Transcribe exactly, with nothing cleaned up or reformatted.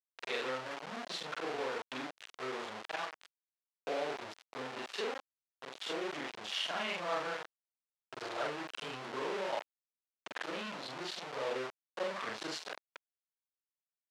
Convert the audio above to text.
together and then Central War Duke, Earls and Counts, all with splendid silk, and soldiers in shining armor. The delighted king rode off, the queen was listening to her, and Princess